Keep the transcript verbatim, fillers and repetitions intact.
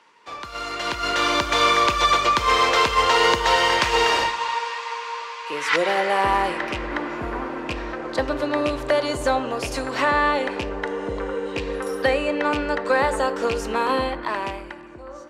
Here's what I like. Jumping from a roof that is almost too high. Laying on the grass, I close my eyes.